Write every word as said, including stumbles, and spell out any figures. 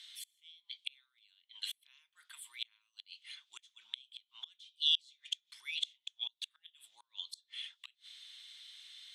thin area in the fabric of reality, which would make it much easier to breach into alternative worlds. But